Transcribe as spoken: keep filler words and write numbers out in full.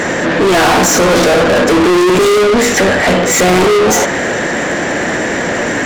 Yeah, so the, the readings, the exams,